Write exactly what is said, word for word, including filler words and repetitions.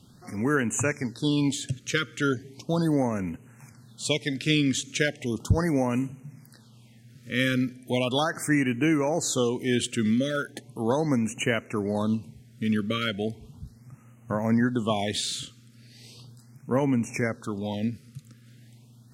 And we're in Second Kings chapter twenty-one. Second Kings chapter twenty-one. And what I'd like for you to do also is to mark Romans chapter one in your Bible or on your device. Romans chapter one.